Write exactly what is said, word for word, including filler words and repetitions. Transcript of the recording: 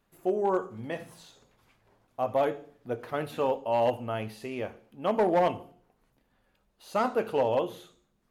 four myths about the Council of Nicaea. Number one, Santa Claus